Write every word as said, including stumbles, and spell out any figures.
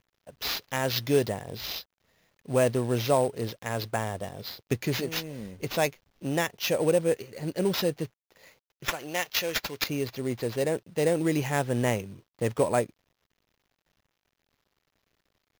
as good as where the result is as bad as, because it's mm. it's like nacho or whatever, and, and also the it's like nachos, tortillas, Doritos. They don't they don't really have a name. They've got like